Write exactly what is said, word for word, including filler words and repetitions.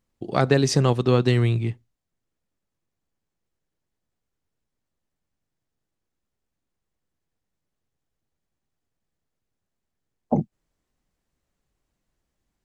A D L C nova do Elden Ring.